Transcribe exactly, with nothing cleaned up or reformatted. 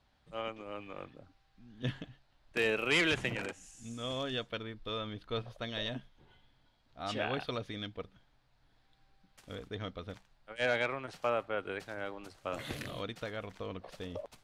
No, no, no, no. Terrible, señores. No, ya perdí todas mis cosas, están allá. Ah, ya. Me voy solo así, no importa. A ver, déjame pasar. A ver, agarro una espada, espérate, déjame agarrar una espada. No, ahorita agarro todo lo que esté ahí.